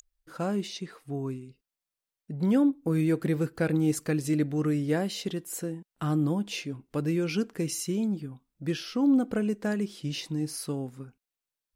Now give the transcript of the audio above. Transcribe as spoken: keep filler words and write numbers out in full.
дыхающей хвоей. Днем у ее кривых корней скользили бурые ящерицы, а ночью, под ее жидкой сенью, бесшумно пролетали хищные совы.